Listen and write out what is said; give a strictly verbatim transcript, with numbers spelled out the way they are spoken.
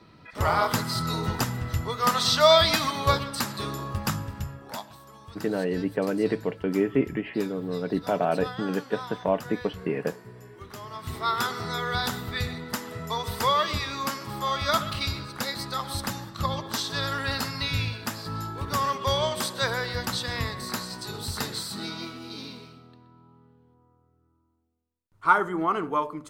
Private school, we're gonna show you what to do. Centinaia di cavalieri portoghesi riuscirono a riparare nelle piazzeforti costiere. Hi everyone and welcome